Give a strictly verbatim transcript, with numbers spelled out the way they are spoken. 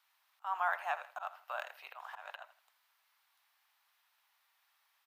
Um, I already have it up, but if you don't have it up.